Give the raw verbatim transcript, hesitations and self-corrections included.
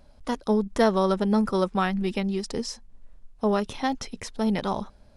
That old devil of an uncle of mine began Eustace. Oh, I can't explain it all.